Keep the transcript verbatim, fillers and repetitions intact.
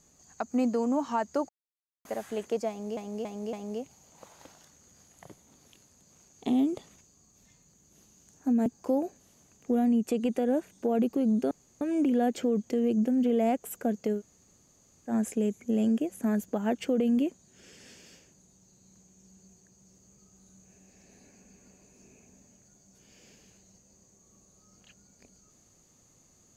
अपने दोनों हाथों को तरफ लेके जाएंगे आएंगे आएंगे आएंगे एंड हमारे को पूरा नीचे की तरफ, बॉडी को एकदम ढीला छोड़ते हुए, एकदम रिलैक्स करते हुए सांस ले लेंगे। सांस बाहर छोड़ेंगे।